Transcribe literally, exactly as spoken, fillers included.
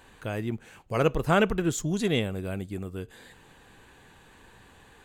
കാര്യം വളരെ പ്രധാനപ്പെട്ടൊരു സൂചനയാണ് കാണിക്കുന്നത്.